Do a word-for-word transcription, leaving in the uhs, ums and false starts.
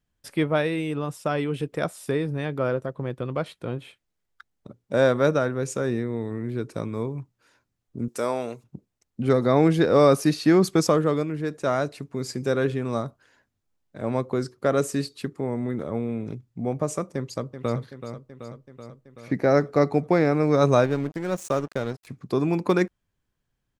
Diz que vai lançar aí o G T A seis, né? A galera tá comentando bastante. É, é verdade, vai sair o G T A novo. Então, jogar um. G- ó, assistir os pessoal jogando G T A, tipo, se interagindo lá. É uma coisa que o cara assiste, tipo, é mui- é um bom passatempo, sabe? Pra, pra, pra ficar acompanhando as lives é muito engraçado, cara. Tipo, todo mundo conectado.